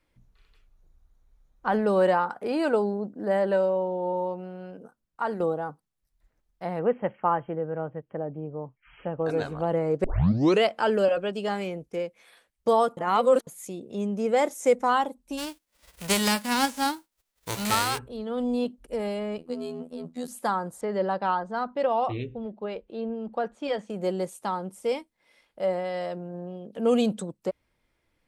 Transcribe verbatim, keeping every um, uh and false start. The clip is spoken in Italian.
Allora, io lo, le- lo- mm, allora, eh, questo è facile però se te la dico, cioè E cosa beh, ci ma farei? Pure, allora, praticamente, potresti in diverse parti della casa, ok, ma in ogni, eh, quindi in, in più stanze della casa, però sì, comunque in qualsiasi delle stanze, ehm, non in tutte.